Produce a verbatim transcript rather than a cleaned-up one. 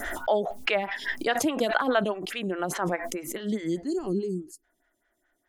Och eh, jag tänker att alla de kvinnorna som faktiskt lider av lymf